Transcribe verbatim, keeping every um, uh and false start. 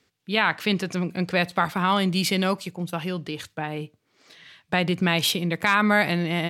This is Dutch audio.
ja, ik vind het een, een kwetsbaar verhaal. In die zin ook, je komt wel heel dicht bij, bij dit meisje in de kamer. En,